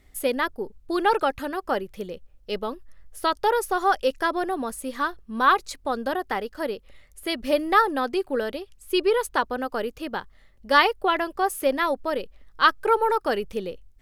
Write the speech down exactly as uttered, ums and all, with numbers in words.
ସେନାକୁ ପୁନର୍ଗଠନ କରିଥିଲେ ଏବଂ ସତରଶହ ଏକାବନ ମସିହା ମାର୍ଚ୍ଚ ପନ୍ଦର ତାରିଖରେ ସେ ଭେନ୍ନା ନଦୀ କୂଳରେ ଶିବିର ସ୍ଥାପନ କରିଥିବା ଗାଏକ୍ୱାଡ଼ଙ୍କ ସେନା ଉପରେ ଆକ୍ରମଣ କରିଥିଲେ ।